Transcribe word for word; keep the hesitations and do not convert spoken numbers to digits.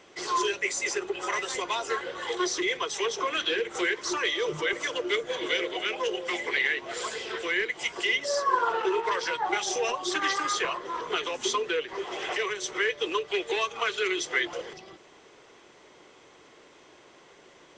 Você já tem Cícero como fora da sua base? Sim, mas foi a escolha dele. Foi ele que saiu. Foi ele que rompeu com o governo. O governo não rompeu com ninguém. Foi ele que quis, por um projeto pessoal, se distanciar. Mas a opção dele. Eu respeito, não concordo, mas eu respeito.